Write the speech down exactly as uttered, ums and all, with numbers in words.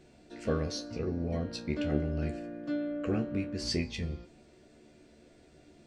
for us the rewards of eternal life. Grant, we beseech you,